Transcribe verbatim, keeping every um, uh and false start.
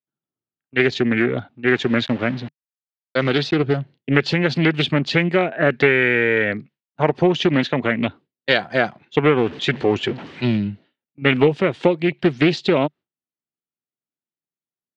Negative miljøer, negative mennesker omkring sig. Hvad med det, siger du, Per? Jamen, jeg tænker sådan lidt, hvis man tænker, at øh, har du positive mennesker omkring dig, ja, ja. så bliver du tit positiv. Mm. Men hvorfor er folk ikke bevidste om,